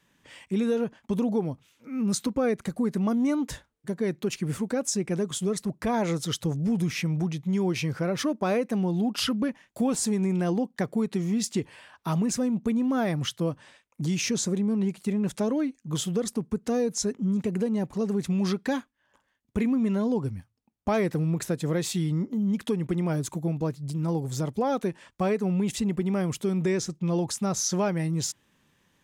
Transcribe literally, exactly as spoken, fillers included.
Или даже по-другому. Наступает какой-то момент, какая-то точка бифуркации, когда государству кажется, что в будущем будет не очень хорошо, поэтому лучше бы косвенный налог какой-то ввести. А мы с вами понимаем, что еще со времен Екатерины второй государство пытается никогда не обкладывать мужика прямыми налогами. Поэтому мы, кстати, в России никто не понимает, сколько он платит налогов в зарплаты, поэтому мы все не понимаем, что эн дэ эс – это налог с нас с вами, а не с